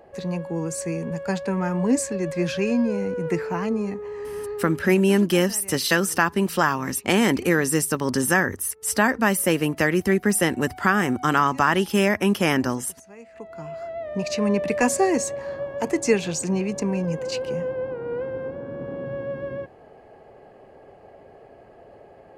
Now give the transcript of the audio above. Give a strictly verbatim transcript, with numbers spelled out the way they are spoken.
внутренний голос, и на каждую мою мысль, и движение, и дыхание. From premium gifts to show-stopping flowers and irresistible desserts, start by saving thirty-three percent with Prime on all body care and candles. В своих руках, ни к чему не прикасаясь, а ты держишь за невидимые ниточки.